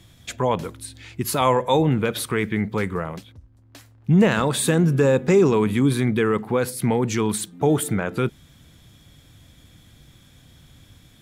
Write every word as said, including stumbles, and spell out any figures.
products. It's our own web scraping playground. Now send the payload using the requests module's post method.